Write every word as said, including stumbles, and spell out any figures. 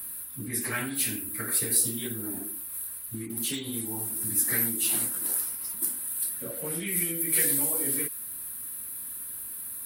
безграничен, как вся Вселенная, и учение его бесконечно.